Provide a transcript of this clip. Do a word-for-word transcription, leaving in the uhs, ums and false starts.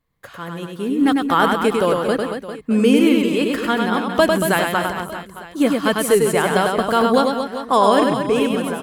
کھانے کے نقاد کے طور پر میرے لیے کھانا بد ذائقہ تھا۔ یہ حد سے زیادہ پکا ہوا اور بے مزہ